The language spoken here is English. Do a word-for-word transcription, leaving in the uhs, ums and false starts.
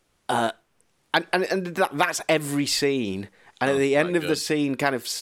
Uh, and and, and that, that's every scene. And oh, at the end of good. the scene, kind of